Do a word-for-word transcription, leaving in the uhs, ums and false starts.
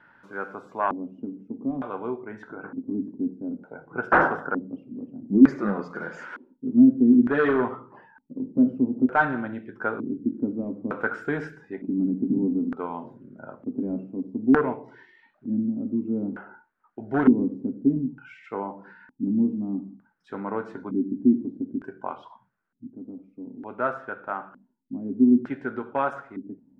Святослав Шевчука, глави Української греко-католицької церкви. Христос воскрес, ваше бажання. Істинно воскрес. Знаєте, ідею першого питання мені підказав таксист, який мене підвозив до Патріаршого собору. Він дуже обурювався тим, що не можна в цьому році буде піти і посвятити Пасху. Він казав, що вода свята має долетіти до Пасхи.